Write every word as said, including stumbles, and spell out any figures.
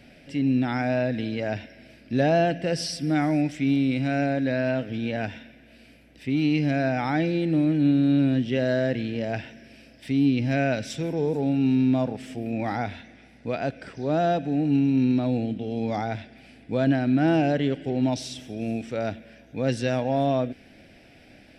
عالية لا تسمع فيها لاغية فيها عين جارية فيها سرر مرفوعة وأكواب موضوعة ونمارق مصفوفة وزراب